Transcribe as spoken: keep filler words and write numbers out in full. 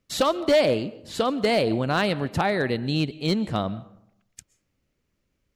Someday, someday, when I am retired and need income,